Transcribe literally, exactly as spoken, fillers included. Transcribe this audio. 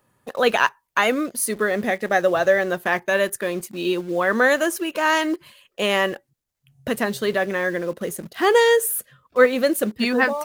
like I, I'm super impacted by the weather and the fact that it's going to be warmer this weekend, and potentially Doug and I are going to go play some tennis or even some pickleball. Do you have